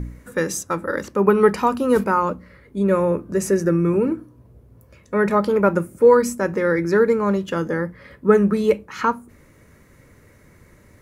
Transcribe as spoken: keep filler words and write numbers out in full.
surface of Earth. But when we're talking about, you know, this is the moon, and we're talking about the force that they're exerting on each other, when we have